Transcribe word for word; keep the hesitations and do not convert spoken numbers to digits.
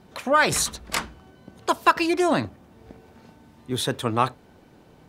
Christ! What the fuck are you doing? You said to knock